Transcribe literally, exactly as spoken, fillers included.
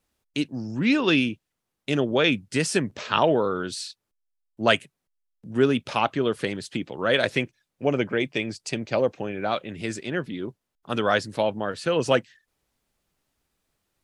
it really, in a way, disempowers like really popular, famous people, right? I think one of the great things Tim Keller pointed out in his interview on The Rise and Fall of Mars Hill is like,